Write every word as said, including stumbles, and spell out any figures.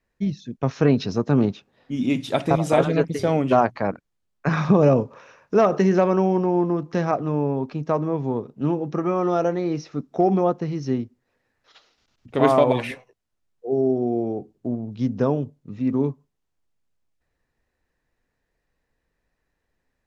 Isso, pra frente, exatamente. E, e a Cara, na hora aterrissagem de aconteceu aonde? aterrissar, cara. Na moral. Não, aterrissava no, no, no, terra- no quintal do meu avô. Não, o problema não era nem esse, foi como eu aterrisei. De cabeça Ah, pra o, baixo. o, o guidão virou.